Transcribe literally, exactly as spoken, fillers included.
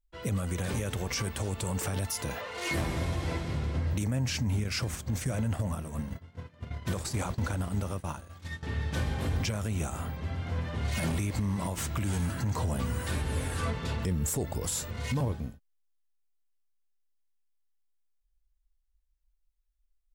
Immer wieder Erdrutsche, Tote und Verletzte. Die Menschen hier schuften für einen Hungerlohn. Doch sie haben keine andere Wahl. Dschariya. Ein Leben auf glühenden Kohlen. Im Fokus. Morgen.